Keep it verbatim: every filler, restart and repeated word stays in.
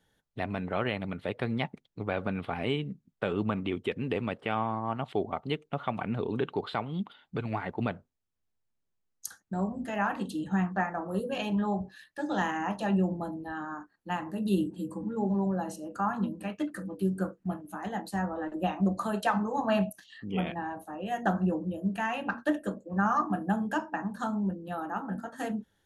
là mình rõ ràng là mình phải cân nhắc và mình phải tự mình điều chỉnh để mà cho nó phù hợp nhất, nó không ảnh hưởng đến cuộc sống bên ngoài của mình. Đúng, cái đó thì chị hoàn toàn đồng ý với em luôn. Tức là cho dù mình à, làm cái gì thì cũng luôn luôn là sẽ có những cái tích cực và tiêu cực. Mình phải làm sao gọi là gạn đục hơi trong, đúng không em? Dạ. Mình à, phải tận dụng những cái mặt tích cực của nó, mình nâng cấp bản thân, mình nhờ đó mình có thêm